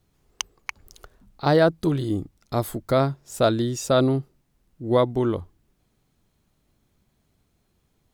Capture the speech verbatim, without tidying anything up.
Ayatuli afuka sali sanu wabulo.